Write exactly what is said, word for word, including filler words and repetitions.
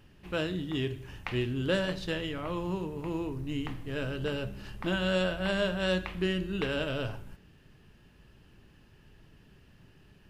غير بالله شيعوني يا لمات بالله.